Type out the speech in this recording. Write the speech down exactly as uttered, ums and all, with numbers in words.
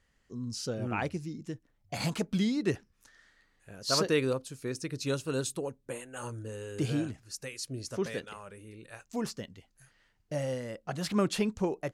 mm. rækkevidde, at han kan blive det. Ja, der var så, dækket op til fest. Det kan de også få lavet et stort banner med det hele. Statsministerbanner og det hele. Ja. Fuldstændig. Ja. Uh, og der skal man jo tænke på, at